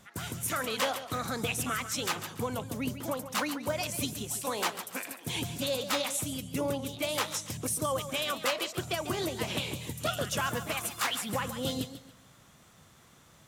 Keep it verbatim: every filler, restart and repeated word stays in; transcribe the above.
Turn it up, uh-huh, that's my jam. one oh three point three, where that Z get slammed. Yeah, yeah, I see you doing your dance, but slow it down, baby, put that wheel in your hand. Don't be driving fast and crazy while you in your